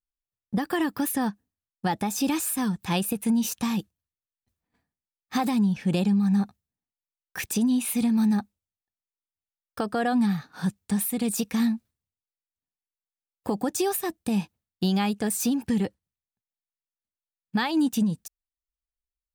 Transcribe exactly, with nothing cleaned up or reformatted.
だからこそ私らしさを大切にしたい。肌に触れるもの、口にするもの、心がほっとする時間。心地よさって意外とシンプル。毎日に